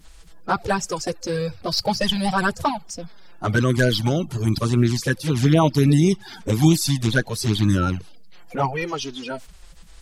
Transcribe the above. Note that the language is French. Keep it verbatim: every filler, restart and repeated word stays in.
ma place dans, cette, dans ce Conseil général à trente. Un bel engagement pour une troisième législature. Julien Anthony, vous aussi déjà conseiller général. Alors oui, moi j'ai déjà